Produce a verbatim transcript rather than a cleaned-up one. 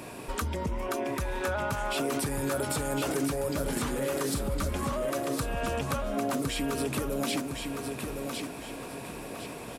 She a ten out of ten, nothing more, nothing less. I knew she was a killer when she knew she was a killer when she.